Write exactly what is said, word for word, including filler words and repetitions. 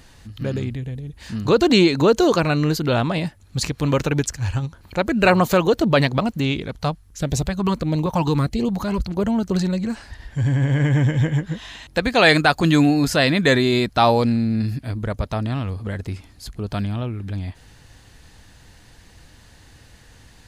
Udah ada ide, udah ada ide. Hmm. Gue tuh di, gue tuh karena nulis udah lama ya, meskipun baru terbit sekarang. Tapi draft novel gue tuh banyak banget di laptop. Sampai-sampai gue bilang temen gue, kalau gue mati lu buka laptop gue dong, lu tulisin lagi lah. Tapi kalau yang tak kunjung usai ini dari tahun eh, berapa tahun yang lalu berarti? sepuluh tahun yang lalu lu bilang ya?